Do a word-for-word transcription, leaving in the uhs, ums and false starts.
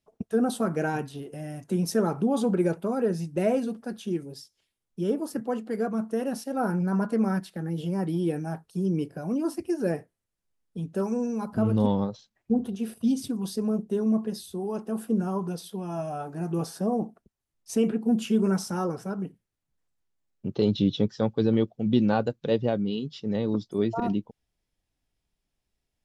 Então, na sua grade, é, tem, sei lá, duas obrigatórias e dez optativas. E aí você pode pegar matéria, sei lá, na matemática, na engenharia, na química, onde você quiser. Então, acaba que é Nossa. muito difícil você manter uma pessoa até o final da sua graduação sempre contigo na sala, sabe? Entendi. Tinha que ser uma coisa meio combinada previamente, né? Os dois ali